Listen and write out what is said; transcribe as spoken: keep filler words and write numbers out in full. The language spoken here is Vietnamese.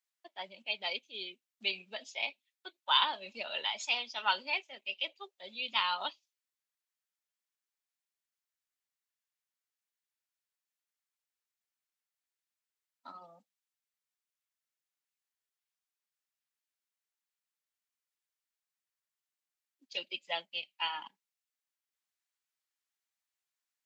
tất cả những cái đấy thì mình vẫn sẽ tức quá rồi mình phải ở lại xem cho bằng hết rồi cái kết thúc là như nào á. Ờ. Chủ tịch giảng dạy à?